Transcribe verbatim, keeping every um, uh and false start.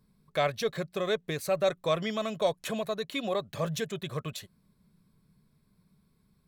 କାର୍ଯ୍ୟକ୍ଷେତ୍ରରେ ପେସାଦାର କର୍ମୀମାନଙ୍କ ଅକ୍ଷମତା ଦେଖି ମୋର ଧୈର୍ଯ୍ୟଚ୍ୟୁତି ଘଟୁଛି।